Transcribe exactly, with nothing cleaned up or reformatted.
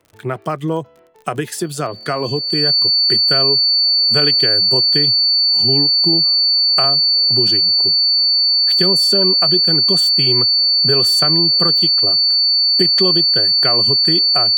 tak napadlo, abych si vzal kalhoty jako pytel, veliké boty, hůlku a buřinku. Chtěl jsem, aby ten kostým byl samý protiklad. Pytlovité kalhoty a